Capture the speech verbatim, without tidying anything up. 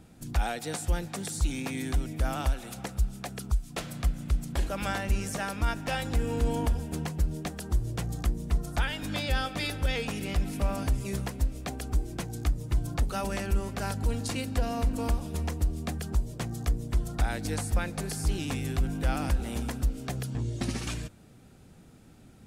I just want to see you, darling. Tukamaliza makanyu. Find me, I'll be waiting for you. Tukaweluka kunchitoko. I just want to see you, darling.